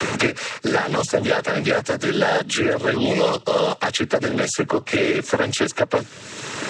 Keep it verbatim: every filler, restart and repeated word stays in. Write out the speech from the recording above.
Quindi la nostra inviata, inviata della G R uno a Città del Messico, che è Francesca